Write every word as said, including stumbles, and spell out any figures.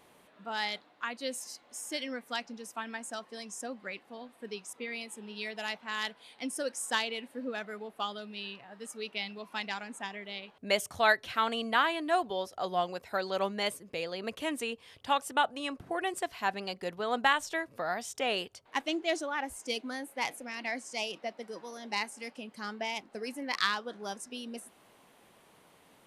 But I just sit and reflect and just find myself feeling so grateful for the experience and the year that I've had, and so excited for whoever will follow me uh, this weekend. We'll find out on Saturday. Miss Clark County Nia Nobles, along with her little miss Bailey McKenzie, talks about the importance of having a Goodwill ambassador for our state. I think there's a lot of stigmas that surround our state that the Goodwill ambassador can combat. The reason that I would love to be Miss